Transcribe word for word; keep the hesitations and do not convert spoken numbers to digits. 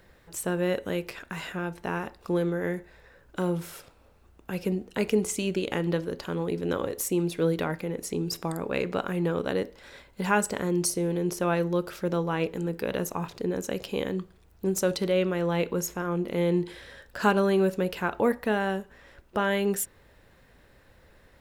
of it, like I have that glimmer of I can I can see the end of the tunnel, even though it seems really dark and it seems far away, but I know that it it has to end soon. And so I look for the light and the good as often as I can. And so today my light was found in cuddling with my cat Orca, buying